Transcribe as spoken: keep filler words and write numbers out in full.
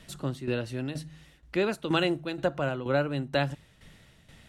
Consideraciones que debes tomar en cuenta para lograr ventaja